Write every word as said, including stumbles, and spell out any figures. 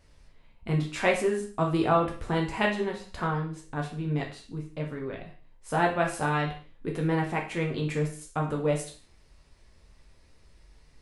And traces of the old Plantagenet times are to be met with everywhere, side by side with the manufacturing interests of the West